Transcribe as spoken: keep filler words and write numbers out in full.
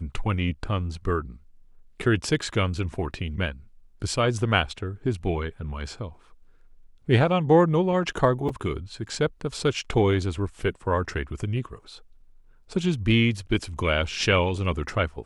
twenty tons burden, carried six guns and fourteen men, besides the master, his boy, and myself. We had on board no large cargo of goods, except of such toys as were fit for our trade with the negroes, such as beads, bits of glass, shells, and other trifles.